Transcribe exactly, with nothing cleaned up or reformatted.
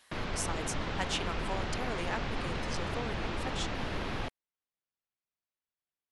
Besides, had she not voluntarily abrogated his authority and affection?